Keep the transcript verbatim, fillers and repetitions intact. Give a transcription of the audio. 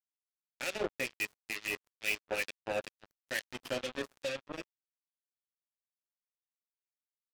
I don't think this really explains why the particles attract each other this badly.